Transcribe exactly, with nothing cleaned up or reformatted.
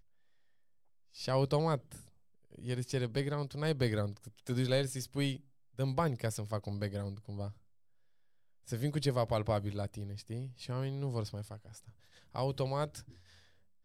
Și automat el îți cere background, tu n-ai background. Te duci la el să-i spui dă-mi bani ca să-mi fac un background cumva. Să vin cu ceva palpabil la tine, știi? Și oamenii nu vor să mai facă asta. Automat